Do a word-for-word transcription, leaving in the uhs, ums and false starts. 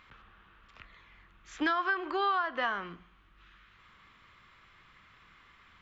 С Новым годом!